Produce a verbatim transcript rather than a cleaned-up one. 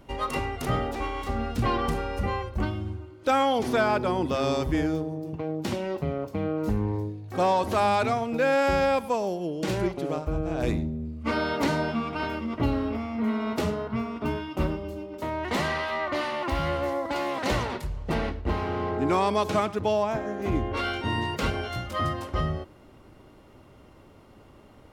Don't say I don't love you, 'cause I don't never treat you right. You know I'm a country boy.